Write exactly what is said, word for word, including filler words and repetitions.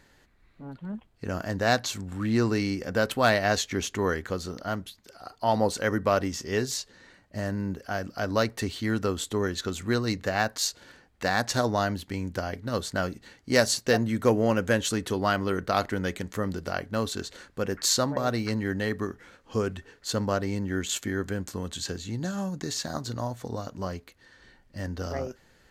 Mm-hmm. You know, and that's really, that's why I asked your story, because I'm almost everybody's is. And I, I like to hear those stories, because really that's, that's how Lyme's being diagnosed. Now, yes, then you go on eventually to a Lyme literate doctor and they confirm the diagnosis, but it's somebody right. in your neighborhood, somebody in your sphere of influence who says, you know, this sounds an awful lot like, and, uh, right.